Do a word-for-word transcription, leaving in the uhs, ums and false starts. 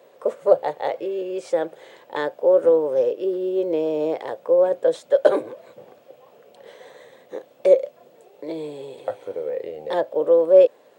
Kua isam aku ruwe ine aku atos to eh aku ruwe ine aku ruwe